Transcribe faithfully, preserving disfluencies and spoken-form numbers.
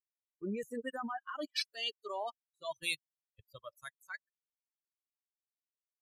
Und wir sind wieder mal arg spät dran. Sag ich, jetzt aber zack, zack.